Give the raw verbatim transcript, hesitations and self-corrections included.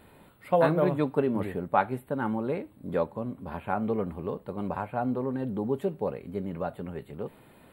আমি যোগ করি মশিউল, পাকিস্তান আমলে যখন ভাষা আন্দোলন হলো তখন ভাষা আন্দোলনের দু বছর পরে যে নির্বাচন হয়েছিল